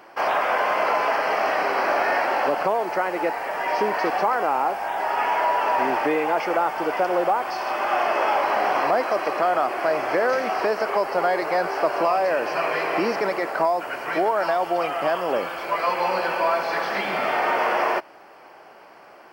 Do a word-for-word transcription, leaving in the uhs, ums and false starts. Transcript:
Lacombe trying to get through to Tarnov. He's being ushered off to the penalty box. Michael Tatarnoff playing very physical tonight against the Flyers. He's going to get called for an elbowing penalty.